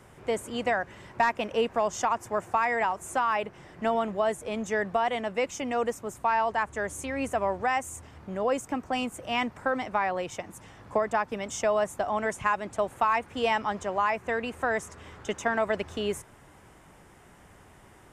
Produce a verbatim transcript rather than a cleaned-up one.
this either. Back in April, shots were fired outside. No one was injured, but an eviction notice was filed after a series of arrests, noise complaints, and permit violations. Court documents show us the owners have until five p m on July thirty-first to turn over the keys.